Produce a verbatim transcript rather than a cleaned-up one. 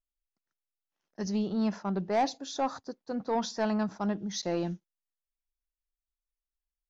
It wie ien fan de bêstbesochte tentoanstellingen fan it museum.